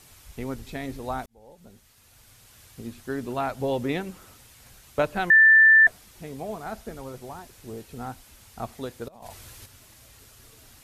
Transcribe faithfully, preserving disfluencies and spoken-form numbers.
He went to change the light bulb, and he screwed the light bulb in. By the time it came on, I was sitting there with this light switch, and I, I flicked it off.